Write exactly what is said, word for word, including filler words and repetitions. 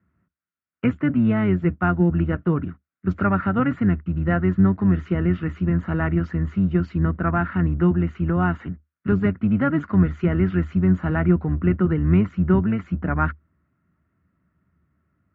Este día es de pago obligatorio. Los trabajadores en actividades no comerciales reciben salarios sencillos si no trabajan y doble si lo hacen. Los de actividades comerciales reciben salario completo del mes y doble si trabajan.